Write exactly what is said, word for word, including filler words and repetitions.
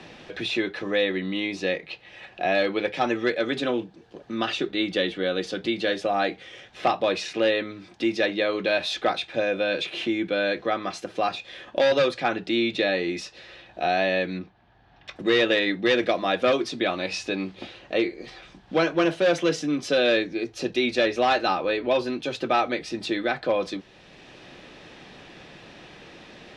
pursue a career in music uh, with a kind of original mashup D Js really, so D Js like Fatboy Slim, D J Yoda, Scratch Perverts, Cuba, Grandmaster Flash, all those kind of D Js um, really really got my vote, to be honest. And it, when, when I first listened to, to D Js like that, it wasn't just about mixing two records.